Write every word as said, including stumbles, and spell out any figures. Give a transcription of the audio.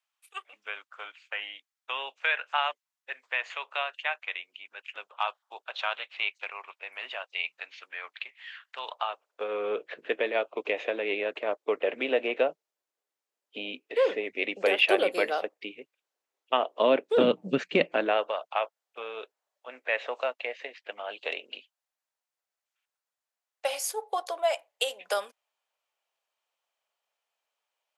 बिल्कुल सही। तो फिर आप इन पैसों का क्या करेंगी? मतलब आपको अचानक से एक करोड़ रुपए मिल जाते हैं एक दिन सुबह उठ के, तो आप अ, सबसे पहले आपको कैसा लगेगा? क्या आपको डर भी लगेगा कि हुँ, इससे मेरी डर तो परेशानी बढ़ लगेगा। सकती है? हाँ, और अ, हुँ, उसके अलावा आप अ, उन पैसों का कैसे इस्तेमाल करेंगी? पैसों को तो मैं एकदम